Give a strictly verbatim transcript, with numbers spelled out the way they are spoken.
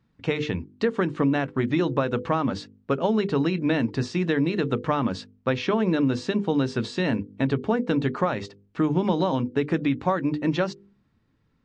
different from that revealed by the promise, but only to lead men to see their need of the promise, by showing them the sinfulness of sin, and to point them to Christ, through whom alone they could be pardoned and justified.